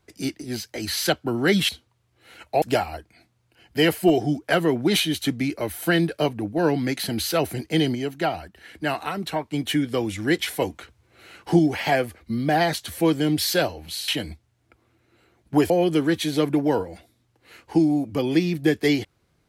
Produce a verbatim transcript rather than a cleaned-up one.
It is a separation of God. Therefore, whoever wishes to be a friend of the world makes himself an enemy of God. Now, I'm talking to those rich folk who have massed for themselves with all the riches of the world, who believe that they